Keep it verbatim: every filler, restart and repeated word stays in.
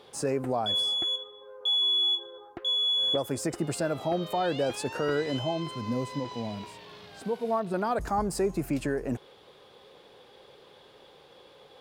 save lives. Roughly sixty percent of home fire deaths occur in homes with no smoke alarms. Smoke alarms are not a common safety feature in